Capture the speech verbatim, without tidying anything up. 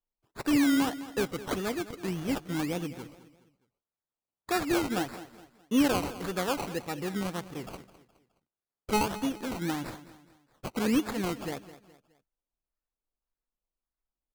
Этот человек и есть моя любовь. Каждый из нас не раз задавал себе подобные вопросы. Каждый из нас стремится начать